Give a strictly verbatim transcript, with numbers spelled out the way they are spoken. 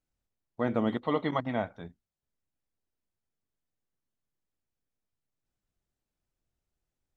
Cuéntame, ¿qué fue lo que imaginaste?